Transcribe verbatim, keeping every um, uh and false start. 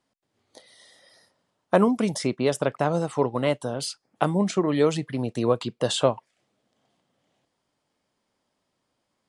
En un principi es tractava de furgonetes amb un sorollós i primitiu equip de so.